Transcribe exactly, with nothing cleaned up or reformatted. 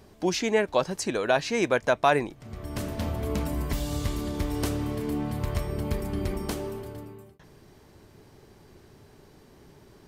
পুষিয়ে নেওয়ার কথা ছিল রাশিয়া, এবার তা পারেনি।